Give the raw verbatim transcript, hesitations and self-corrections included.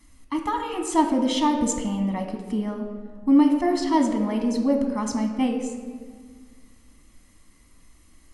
I thought I had suffered the sharpest pain that I could feel when my first husband laid his whip across my face.